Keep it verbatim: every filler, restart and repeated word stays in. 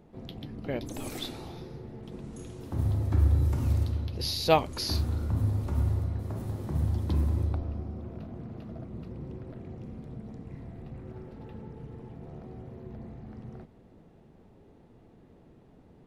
Grab the power cell. This sucks.